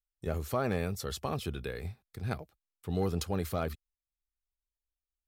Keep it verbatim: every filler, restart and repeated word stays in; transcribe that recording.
Yahoo Finance, our sponsor today, can help. For more than twenty-five years.